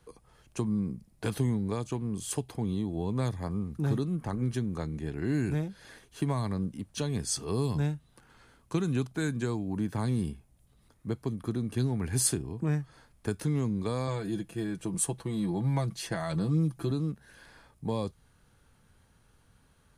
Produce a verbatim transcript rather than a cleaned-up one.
좀 대통령과 좀 소통이 원활한 네. 그런 당정 관계를 네. 희망하는 입장에서 네. 그런 역대 이제 우리 당이 몇 번 그런 경험을 했어요. 네. 대통령과 이렇게 좀 소통이 원만치 않은 그런 뭐